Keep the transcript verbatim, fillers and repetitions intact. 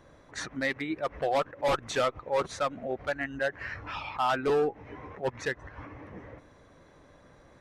maybe a pot or jug or some open-ended hollow object.